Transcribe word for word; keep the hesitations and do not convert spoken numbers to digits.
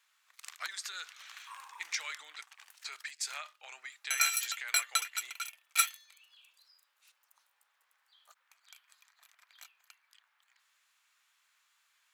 I used to enjoy going to, to Pizza Hut on a weekday and just getting like all you can eat.